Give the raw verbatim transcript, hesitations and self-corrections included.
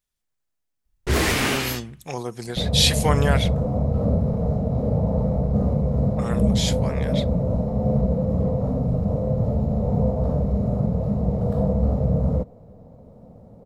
Hmm, olabilir. Şifonyer. Arnold şifonyer.